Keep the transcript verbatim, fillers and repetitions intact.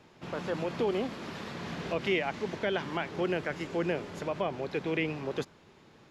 pasal motor ni. Okey, aku bukanlah mat corner, kaki corner. Sebab apa? Motor touring, motor